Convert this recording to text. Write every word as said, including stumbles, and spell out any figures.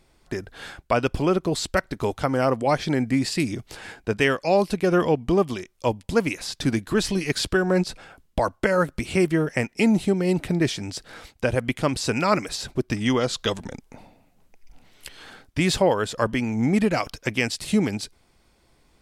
by the political spectacle coming out of Washington, D C, that they are altogether obliv- oblivious to the grisly experiments, barbaric behavior, and inhumane conditions that have become synonymous with the U S government. These horrors are being meted out against humans